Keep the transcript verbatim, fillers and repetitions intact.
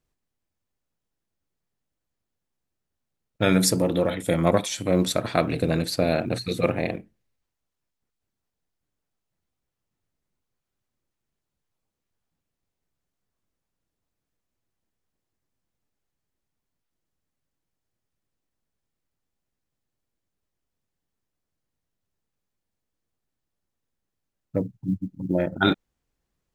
انا نفسي برضه اروح الفيوم، ما رحتش الفيوم بصراحه قبل كده، نفسي نفسي ازورها يعني. طب-